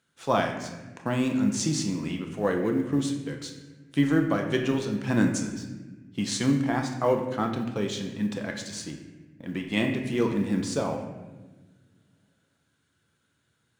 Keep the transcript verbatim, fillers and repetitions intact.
Flags, praying unceasingly before a wooden crucifix, fevered by vigils and penances, he soon passed out of contemplation into ecstasy, and began to feel in himself